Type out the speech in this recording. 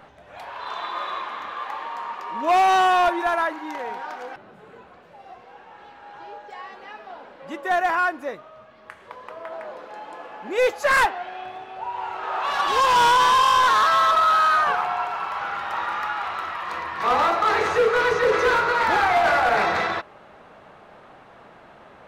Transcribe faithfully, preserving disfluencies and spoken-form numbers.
Wow, birarangiye. Gitere hanze. Nice!